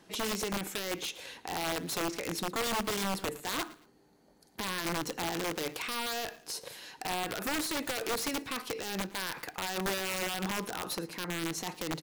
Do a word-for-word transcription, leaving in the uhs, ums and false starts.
veggies in the fridge, um, so he's getting some green beans with that, and a little bit of carrot. Um, I've also got, you'll see the packet there in the back, I will um, hold that up to the camera in a second.